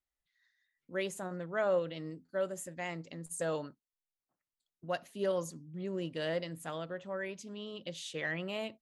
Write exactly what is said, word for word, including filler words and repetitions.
race on the road and grow this event. And so what feels really good and celebratory to me is sharing it